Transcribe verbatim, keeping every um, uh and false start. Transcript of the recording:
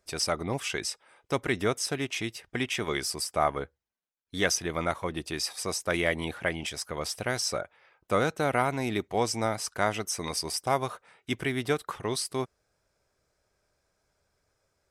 Согнувшись, то придется лечить плечевые суставы. Если вы находитесь в состоянии хронического стресса, то это рано или поздно скажется на суставах и приведет к хрусту